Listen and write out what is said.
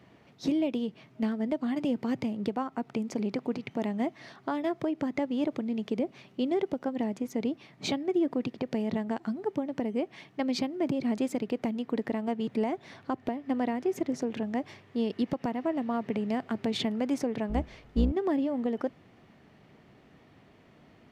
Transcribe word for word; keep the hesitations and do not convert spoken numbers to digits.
இல்லடி நான் வந்து வானதியை பார்த்தேன், இங்கே வா அப்படின்னு சொல்லிட்டு கூட்டிகிட்டு போகிறாங்க. ஆனால் போய் பார்த்தா வேறு பொண்ணு நிற்கிது. இன்னொரு பக்கம் ராஜேஸ்வரி சண்மதியை கூட்டிக்கிட்டு போயிடுறாங்க. அங்கே போன பிறகு நம்ம சண்மதி ராஜேஸ்வரிக்கு தண்ணி கொடுக்குறாங்க வீட்டில். அப்போ நம்ம ராஜேஸ்வரி சொல்கிறாங்க, ஏ இப்போ பரவாயில்லம்மா அப்படின்னு. அப்போ சண்மதி சொல்கிறாங்க, இன்னும் மாதிரியும் உங்களுக்கு